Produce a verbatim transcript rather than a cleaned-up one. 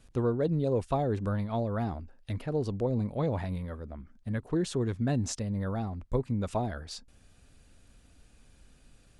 There were red and yellow fires burning all around, and kettles of boiling oil hanging over them, and a queer sort of men standing around, poking the fires.